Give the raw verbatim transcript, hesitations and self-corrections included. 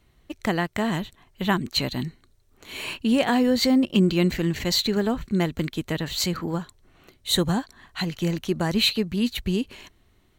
कलाकार रामचरण। ये आयोजन Indian film festival of Melbourne की तरफ से हुआ। सुबह हल्की हल्की बारिश के बीच भी